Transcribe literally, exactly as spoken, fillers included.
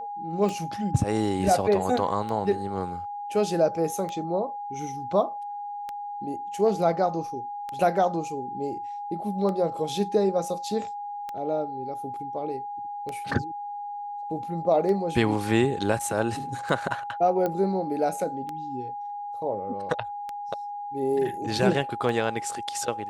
Moi, je joue plus. Ça y est, J'ai il la sort dans, P S cinq. dans un an j'ai- minimum. Tu vois, j'ai la P S cinq chez moi. Je joue pas. Mais tu vois, je la garde au chaud. Je la garde au chaud. Mais écoute-moi bien, quand G T A il va sortir, ah là, mais là, faut plus me parler. Moi, je suis désolé. Faut plus me parler. Moi, je vais. P O V, la salle. Ah ouais, vraiment, mais la salle, mais lui. euh, Oh là là. Mais Déjà, rien que quand il y a un extrait qui sort, il